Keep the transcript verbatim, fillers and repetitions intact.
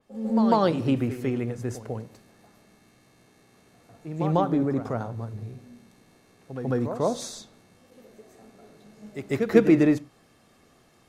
might he be feeling at this point? He might be really proud, mightn't he? Or maybe cross? It could be that he's